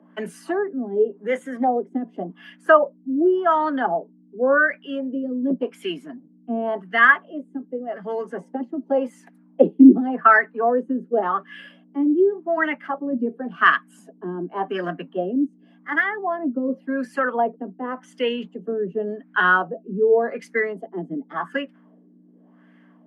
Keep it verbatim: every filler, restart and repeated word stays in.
And certainly this is no exception. So we all know we're in the Olympic season, and that is something that holds a special place in my heart, yours as well. And you've worn a couple of different hats um, at the Olympic Games. And I want to go through sort of like the backstage version of your experience as an athlete.